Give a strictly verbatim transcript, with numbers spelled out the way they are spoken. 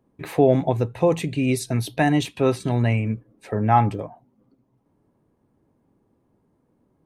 form of the Portuguese and Spanish personal name Fernando.